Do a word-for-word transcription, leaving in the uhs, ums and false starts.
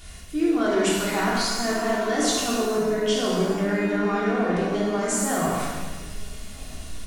Few mothers, perhaps, have had less trouble with their children during their minority than myself.